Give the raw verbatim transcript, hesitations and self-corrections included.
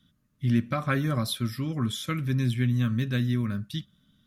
Il est par ailleurs à ce jour le seul Vénézuélien médaillé olympique.